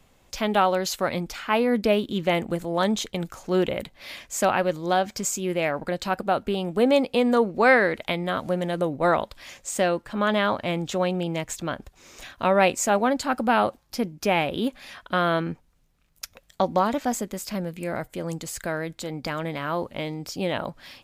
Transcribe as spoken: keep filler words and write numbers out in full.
ten dollars for an entire day event with lunch included. So I would love to see you there. We're going to talk about being women in the Word and not women of the world. So come on out and join me next month. All right, so I want to talk about today. Um, a lot of us at this time of year are feeling discouraged and down and out, and, you know,